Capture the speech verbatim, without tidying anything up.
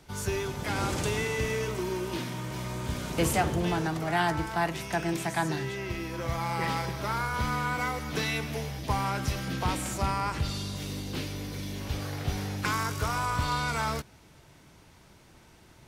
Seu cabelo. Vê se arruma namorado e para de ficar vendo sacanagem. Agora o tempo pode passar. Agora